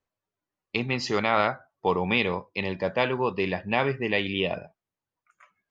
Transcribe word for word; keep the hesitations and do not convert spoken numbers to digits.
Es mencionada por Homero en el Catálogo de las naves de la Ilíada.